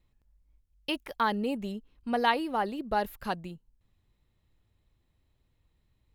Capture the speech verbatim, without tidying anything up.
ਇੱਕ ਆਨੇ ਦੀ ਮਲਾਈ ਵਾਲੀ ਬਰਫ਼ ਖਾਧੀ.